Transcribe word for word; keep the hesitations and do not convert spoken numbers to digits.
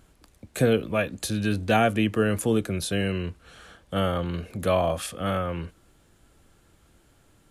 co- like to just dive deeper and fully consume um, golf. Um,